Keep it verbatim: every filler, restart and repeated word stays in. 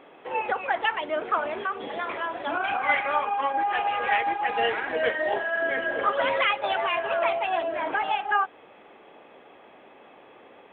Đúng rồi, các bạn đường hồi đến lông lông lông lông. Con biết xài tiền này, biết xài tiền. Không biết xài tiền mà biết xài tiền này, có nghe con.